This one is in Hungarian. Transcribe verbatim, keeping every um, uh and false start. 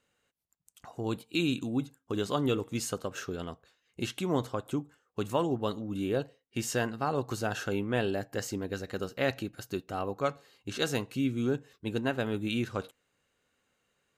hogy élj úgy, hogy az angyalok visszatapsoljanak, és kimondhatjuk, hogy valóban úgy él, hiszen vállalkozásai mellett teszi meg ezeket az elképesztő távokat, és ezen kívül még a neve mögé írhatjuk,